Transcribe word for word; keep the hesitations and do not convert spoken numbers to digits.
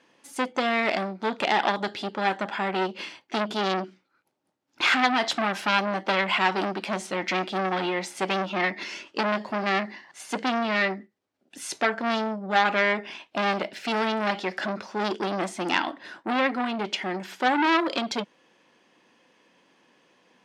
sit there and look at all the people at the party thinking how much more fun that they're having because they're drinking while you're sitting here in the corner, sipping your sparkling water and feeling like you're completely missing out. We are going to turn FOMO into